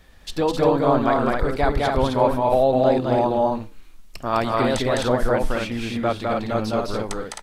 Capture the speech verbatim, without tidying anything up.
Still, Still going, my, my quick app is going off all night long. Uh, you can ask my girlfriend, she was about to go nuts over it.